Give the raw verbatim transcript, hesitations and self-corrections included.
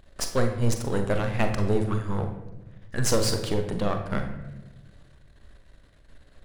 explained hastily that I had to leave my home, and so secured the dog cart.